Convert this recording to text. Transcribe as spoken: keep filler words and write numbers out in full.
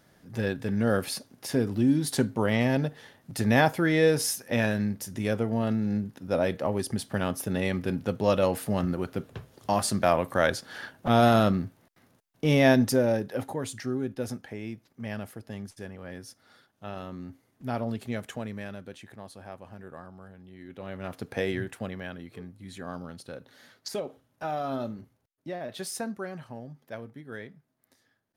the the nerfs to lose to Bran, Denathrius, and the other one that I always mispronounce the name, the the Blood Elf one with the awesome battle cries. Um, and uh, of course, Druid doesn't pay mana for things anyways. Um, not only can you have twenty mana, but you can also have one hundred armor, and you don't even have to pay your twenty mana. You can use your armor instead. So, um, yeah, just send Bran home. That would be great.